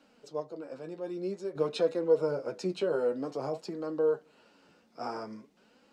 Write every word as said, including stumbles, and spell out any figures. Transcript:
It's welcome. If anybody needs it, go check in with a, a teacher or a mental health team member. Um,